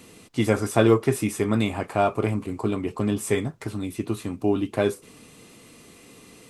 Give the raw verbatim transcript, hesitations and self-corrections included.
Quizás es algo que sí se maneja acá, por ejemplo, en Colombia con el SENA, que es una institución pública